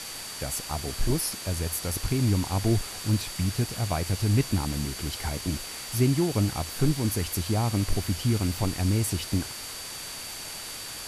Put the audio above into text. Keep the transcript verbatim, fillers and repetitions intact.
Das Abo Plus ersetzt das Premium-Abo und bietet erweiterte Mitnahmemöglichkeiten. Senioren ab fünfundsechzig Jahren profitieren von ermäßigten